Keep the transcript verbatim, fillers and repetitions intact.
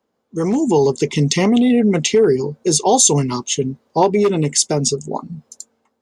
Removal of the contaminated material is also an option, albeit an expensive one.